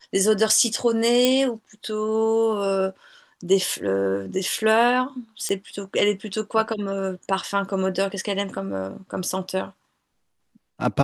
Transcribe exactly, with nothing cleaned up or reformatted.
Des odeurs citronnées ou plutôt, heu, des fleu des fleurs? C'est plutôt elle est plutôt quoi comme, heu, parfum, comme odeur? Qu'est-ce qu'elle aime comme, heu, comme senteur? À